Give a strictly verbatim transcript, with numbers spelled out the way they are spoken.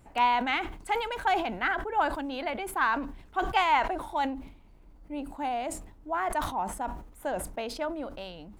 แกไหมฉันยังไม่เคยเห็นหน้าผู้โดยคนนี้เลยด้วยซ้ำเพราะแกเป็นคน request ว่าจะขอ serve special meal เอง